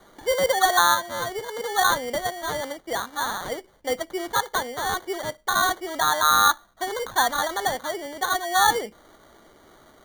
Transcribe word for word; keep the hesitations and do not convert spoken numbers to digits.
พี่ไม่ดูเวลาไงพี่ทำไม่ดูเวลาอย่างนี้ได้ยังไงมันเสียหายไหนจะคิวช่างแต่งหน้าคิวเอ็กซ์ต้าคิวดาราเฮ้ยมันขอมาแล้วมันเลยเขาอย่างนี้ได้นะเว้ย